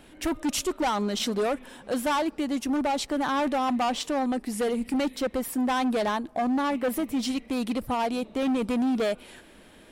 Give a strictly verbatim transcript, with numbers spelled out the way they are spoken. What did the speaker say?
çok güçlükle anlaşılıyor. Özellikle de Cumhurbaşkanı Erdoğan başta olmak üzere hükümet cephesinden gelen, onlar gazetecilikle ilgili faaliyetleri nedeniyle